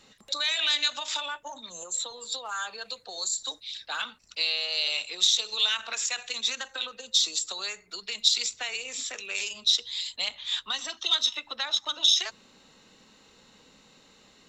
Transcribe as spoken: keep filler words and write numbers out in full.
Elaine, eu vou falar por mim. Eu sou usuária do posto, tá? É, eu chego lá para ser atendida pelo dentista. O, o dentista é excelente, né? Mas eu tenho uma dificuldade quando eu chego